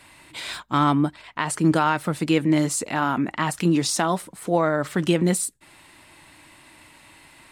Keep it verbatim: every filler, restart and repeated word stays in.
Um, asking God for forgiveness, um, asking yourself for forgiveness.